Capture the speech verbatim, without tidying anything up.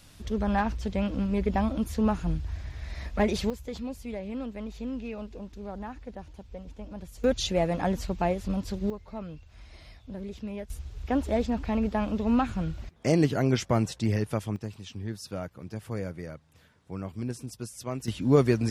drüber nachzudenken, mir Gedanken zu machen. Weil ich wusste, ich muss wieder hin und wenn ich hingehe und, und drüber nachgedacht habe, denn ich denke mal, das wird schwer, wenn alles vorbei ist und man zur Ruhe kommt. Und da will ich mir jetzt ganz ehrlich noch keine Gedanken drum machen. Ähnlich angespannt die Helfer vom Technischen Hilfswerk und der Feuerwehr. Wohl noch mindestens bis zwanzig Uhr werden sie